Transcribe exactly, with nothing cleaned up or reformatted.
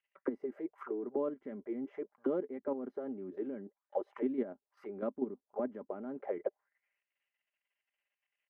Pacific floorball championship दर एका वर्सा न्यूझीलंड, ऑस्ट्रेलिया, सिंगापूर वा जपानांत खेळटा.